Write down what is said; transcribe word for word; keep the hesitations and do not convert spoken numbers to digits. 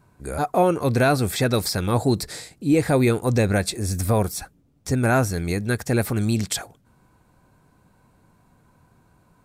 a on od razu wsiadał w samochód i jechał ją odebrać z dworca. Tym razem jednak telefon milczał.